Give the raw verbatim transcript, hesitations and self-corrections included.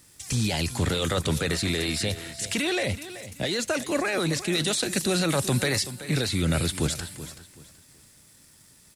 tía el correo del Ratón Pérez y le dice, escríbele, ahí está el correo, y le escribe, yo sé que tú eres el Ratón Pérez, y recibe una respuesta.